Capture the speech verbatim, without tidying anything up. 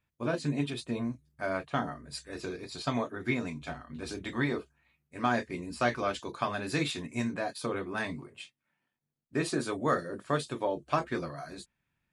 Well, that's an interesting uh, term. It's, it's, a, it's a somewhat revealing term. There's a degree of, in my opinion, psychological colonization in that sort of language. This is a word, first of all, popularized